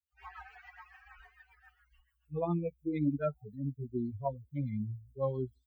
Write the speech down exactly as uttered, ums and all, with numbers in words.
Along with being inducted into the Hall of Fame goes